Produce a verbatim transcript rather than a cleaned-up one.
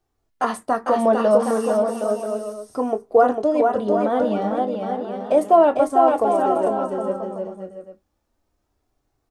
hasta como los, como, los, los, como cuarto como de cuarto primaria. De primaria. Esto habrá pasado como desde, desde, desde, desde, desde